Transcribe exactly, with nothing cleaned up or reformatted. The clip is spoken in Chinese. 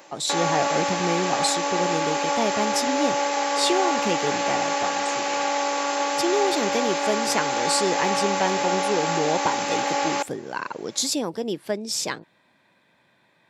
老师还有儿童美语老师多年的一个带班经验，希望可以给你带来帮助。今天我想跟你分享的是安亲班工作模板的一个部分啦。我之前有跟你分享